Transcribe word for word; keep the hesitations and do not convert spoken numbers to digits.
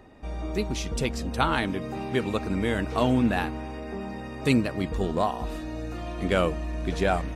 I think we should take some time to be able to look in the mirror and own that thing that we pulled off and go, good job.